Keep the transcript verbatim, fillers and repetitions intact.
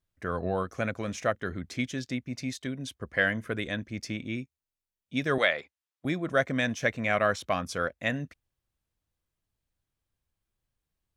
or clinical instructor who teaches D P T students preparing for the N P T E? Either way, we would recommend checking out our sponsor, N P T E.